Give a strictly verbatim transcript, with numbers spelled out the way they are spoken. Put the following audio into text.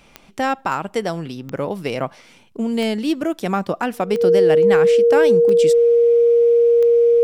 parte da un libro, ovvero un libro chiamato Alfabeto della Rinascita, in cui ci